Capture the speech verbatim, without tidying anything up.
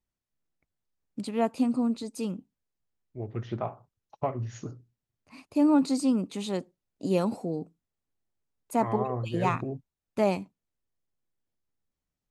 你知不知道《天空之镜》？我不知道，不好意思。《天空之镜》就是盐湖，在玻利啊，维亚。盐湖。对，